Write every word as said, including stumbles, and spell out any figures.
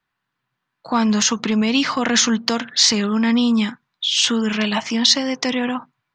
Cuando su primer hijo resultó ser una niña, su relación se deterioró.